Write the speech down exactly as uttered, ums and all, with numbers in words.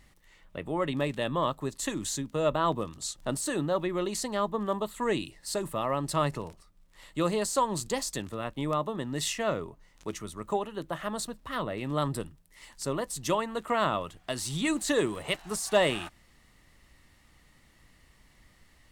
They've already made their mark with two superb albums, and soon they'll be releasing album number three, so far untitled. You'll hear songs destined for that new album in this show, which was recorded at the Hammersmith Palais in London. So let's join the crowd as U two hit the stage.